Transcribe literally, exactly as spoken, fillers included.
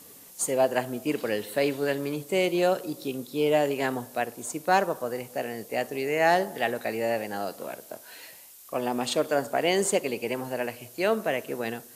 se va a transmitir por el Facebook del Ministerio y quien quiera, digamos, participar va a poder estar en el Teatro Ideal de la localidad de Venado Tuerto, con la mayor transparencia que le queremos dar a la gestión para que, bueno,